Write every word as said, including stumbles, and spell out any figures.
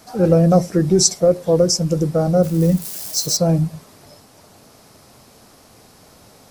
A line of reduced fat products under the banner Lean Cuisine.